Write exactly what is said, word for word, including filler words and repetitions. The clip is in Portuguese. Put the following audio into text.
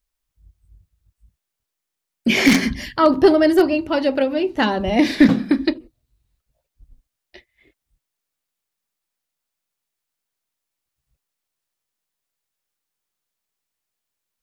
Al- Pelo menos alguém pode aproveitar, né?